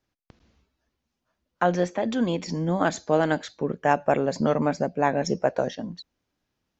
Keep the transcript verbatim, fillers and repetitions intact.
Als Estats Units no es poden exportar per les normes de plagues i patògens.